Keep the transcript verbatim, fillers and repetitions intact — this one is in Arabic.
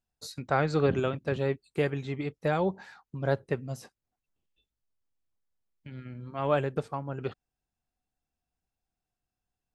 بس انت عايزه غير لو انت جايب جايب الجي بي اي بتاعه ومرتب مثلا. مم، اوائل الدفعه هم اللي